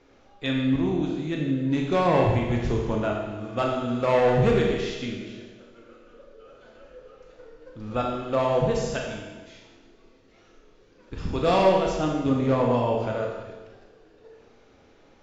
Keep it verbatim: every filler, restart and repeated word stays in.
امروز یه نگاهی به تو کنم والله بهشتی میشه، والله سعید میشه. به خدا قسم دنیا و آخرت